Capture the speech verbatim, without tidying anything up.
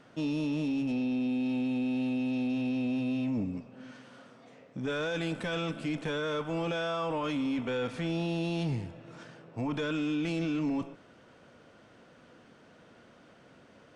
ذلك الكتاب لا ريب فيه هدى للمتقين